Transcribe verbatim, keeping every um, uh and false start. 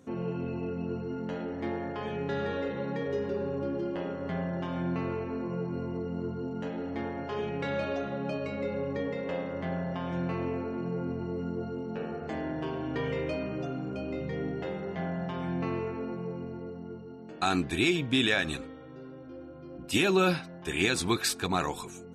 Андрей Белянин. Дело трезвых скоморохов.